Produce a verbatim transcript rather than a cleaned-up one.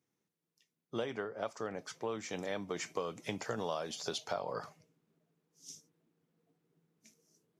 Later, after an explosion, Ambush Bug internalized this power.